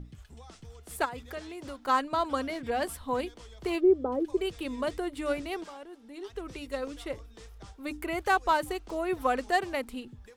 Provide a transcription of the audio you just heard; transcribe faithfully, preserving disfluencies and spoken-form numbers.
સાયકલની દુકાનમાં મને રસ હોય તેવી બાઇકની કિંમતો જોઈને મારું દિલ તૂટી ગયું છે. વિક્રેતા પાસે કોઈ વળતર નથી.